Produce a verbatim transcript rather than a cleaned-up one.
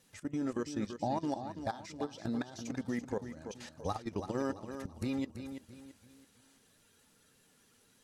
Three University's online bachelor's and master's degree programs allow you to learn convenient